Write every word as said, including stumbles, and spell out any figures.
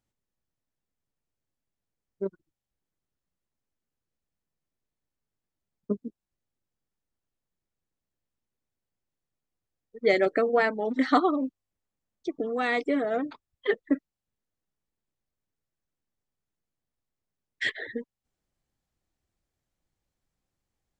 Ừ. Vậy rồi có qua môn đó không? Chắc cũng qua chứ hả?